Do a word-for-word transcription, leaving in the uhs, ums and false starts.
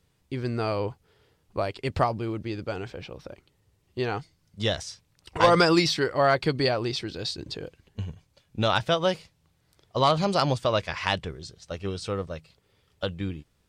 even though, like, it probably would be the beneficial thing, you know? Yes. Or I, I'm at least, re- or I could be at least resistant to it. Mm-hmm. No, I felt like, a lot of times I almost felt like I had to resist. Like, it was sort of like a duty.